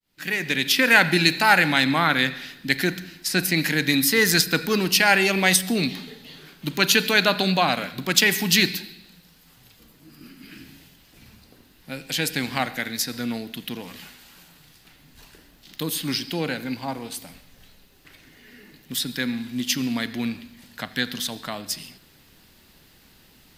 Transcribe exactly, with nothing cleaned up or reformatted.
Credere, ce reabilitare mai mare decât să-ți încredințeze stăpânul ce are el mai scump, după ce tu ai dat-o în bară, după ce ai fugit. Așa este un har care ni se dă nouă tuturor. Toți slujitorii avem harul ăsta. Nu suntem niciunul mai buni ca Petru sau ca alții.